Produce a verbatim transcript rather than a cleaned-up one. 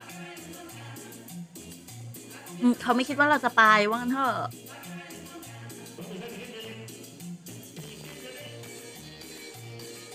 อืม เขาไม่คิดว่าเราจะไป ว่างั้นเถอะ